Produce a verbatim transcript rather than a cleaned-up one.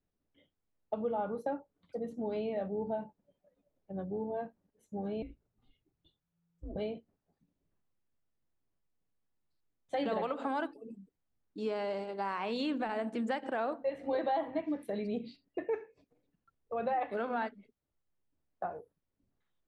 ابو العروسه كان اسمه ايه؟ ابوها كان ابوها اسمه ايه؟ اسمه ايه؟ لو سايدرا. غلب حمارك قولي. يا لعيبة ده انت مذاكرة اهو. اسمه ايه بقى هناك؟ ما تسالينيش. هو ده اخر. برافو عليك. طيب.